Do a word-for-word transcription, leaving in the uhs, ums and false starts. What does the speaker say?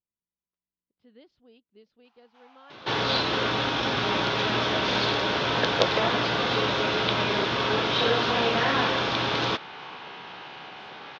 to this week. This week, as a reminder.